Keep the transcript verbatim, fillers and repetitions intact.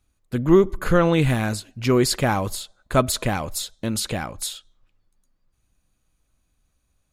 The group currently has Joy Scouts, Cub Scouts, and Scouts.